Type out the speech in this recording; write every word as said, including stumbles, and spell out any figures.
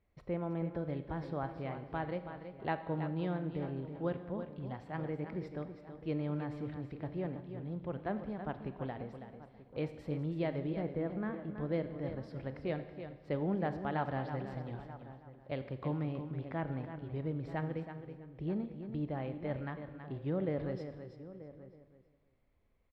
Este momento del paso hacia el Padre, la comunión del cuerpo y la sangre de Cristo, tiene una significación y una importancia particulares. Es semilla de vida eterna y poder de resurrección, según las palabras del Señor. El que come mi carne y bebe mi sangre, tiene vida eterna, y yo le resucitaré.